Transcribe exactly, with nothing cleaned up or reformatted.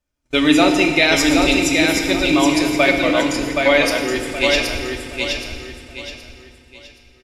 The resulting gas, the resulting gas significant amounts of byproducts requires purification.